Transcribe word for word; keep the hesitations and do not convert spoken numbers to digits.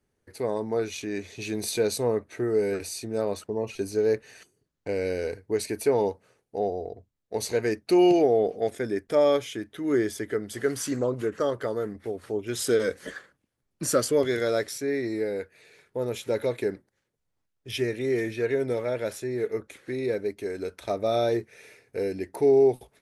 Toi, hein, moi, j'ai j'ai une situation un peu euh, similaire en ce moment, je te dirais. Euh, où est-ce que, tu sais, on, on, on se réveille tôt, on, on fait les tâches et tout, et c'est comme, c'est comme s'il manque de temps quand même pour, pour juste euh, s'asseoir et relaxer. Et, euh, ouais, non, je suis d'accord que gérer, gérer un horaire assez occupé avec euh, le travail, euh, les cours.